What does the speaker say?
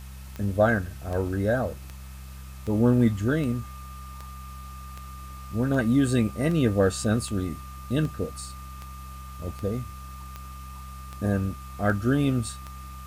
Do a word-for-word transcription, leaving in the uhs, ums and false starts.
environment, our reality. But when we dream, we're not using any of our sensory inputs, okay? And our dreams